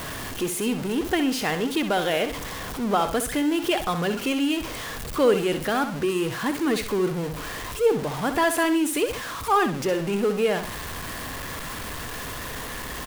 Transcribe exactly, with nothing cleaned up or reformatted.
کسی بھی پریشانی کے بغیر واپس کرنے کے عمل کے لیے کوریئر کا بے حد مشکور ہوں۔ یہ بہت آسانی سے اور جلدی ہو گیا۔